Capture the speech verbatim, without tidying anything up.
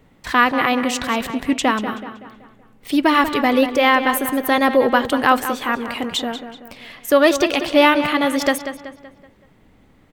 tragen einen gestreiften Pyjama. Fieberhaft überlegt er, was es mit seiner Beobachtung auf sich haben könnte. So richtig erklären kann er sich das